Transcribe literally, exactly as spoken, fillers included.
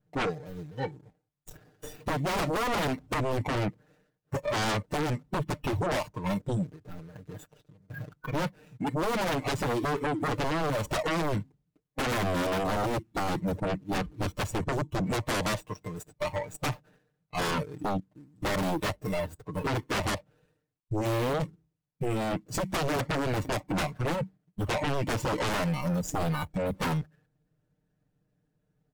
puolue ei ollut. Ja jollain niin tähän yhtäkkiä huohtavan pinti tällainen keskustelun helkkari. Mutta jollain asia, joka mielestä on elämää liittyy, jos tässä on puhuttu jotain vastustavista tahoista, Jari Jättiläisestä, kuten Yrttiaho, niin sitten on vielä puhemies Matti Vanhanen, joka on tosi olennainen siinä, että nyt on